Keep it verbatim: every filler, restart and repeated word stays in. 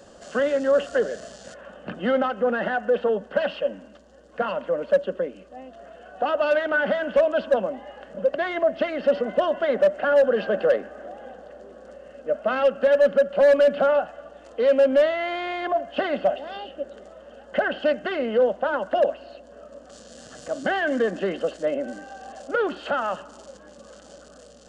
free in your spirit. You're not going to have this oppression. God's going to set you free. Father, I lay my hands on this woman. In the name of Jesus, in full faith of Calvary's victory. You foul devils that torment her, in the name of Jesus. Cursed be your foul force. Command in Jesus' name. Loose her